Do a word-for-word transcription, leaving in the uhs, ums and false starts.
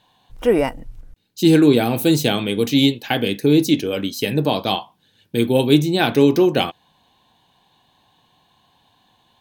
志远，谢谢陆阳分享美国之音台北特约记者李贤的报道。美国维吉尼亚州州长